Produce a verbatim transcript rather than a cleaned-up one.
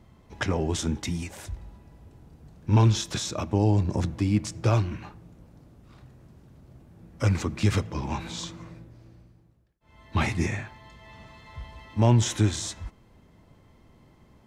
claws and teeth. Monsters are born of deeds done. Unforgivable ones. My dear, monsters